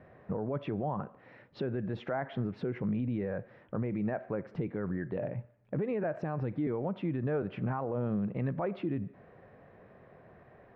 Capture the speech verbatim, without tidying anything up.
or what you want. So the distractions of social media or maybe Netflix take over your day. If any of that sounds like you, I want you to know that you're not alone and invite you to